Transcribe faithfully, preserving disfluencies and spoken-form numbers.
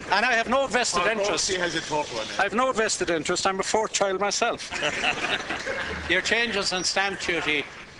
And I have no vested oh, interest. He has a tough one, eh? I have no vested interest. I'm a fourth child myself. Your changes in stamp duty